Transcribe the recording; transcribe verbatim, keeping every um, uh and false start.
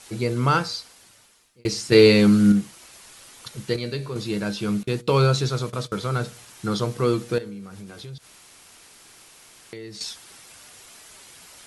alguien más, este, teniendo en consideración que todas esas otras personas no son producto de mi imaginación. Es